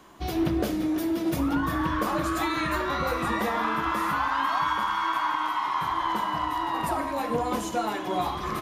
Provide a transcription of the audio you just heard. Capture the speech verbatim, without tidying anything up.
Rammstein rock.